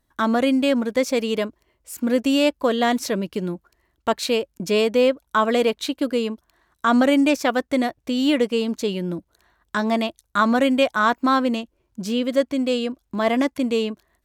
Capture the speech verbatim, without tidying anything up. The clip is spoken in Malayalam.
അമറിന്റെ മൃതശരീരം സ്മൃതിയെ കൊല്ലാൻ ശ്രമിക്കുന്നു, പക്ഷേ ജയദേവ് അവളെ രക്ഷിക്കുകയും അമറിന്റെ ശവത്തിന് തീയിടുകയും ചെയ്യുന്നു, അങ്ങനെ അമറിന്റെ ആത്മാവിനെ ജീവിതത്തിന്റെയും മരണത്തിന്റെയും